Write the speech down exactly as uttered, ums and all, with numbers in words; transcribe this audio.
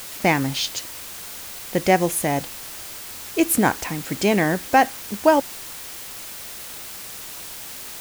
famished. The devil said, "It's not time for dinner, but, well,